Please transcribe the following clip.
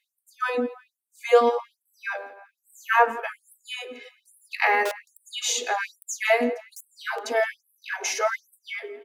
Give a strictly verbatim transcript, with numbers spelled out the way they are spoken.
you will you have a really and uh, trend pattern. I'm sure you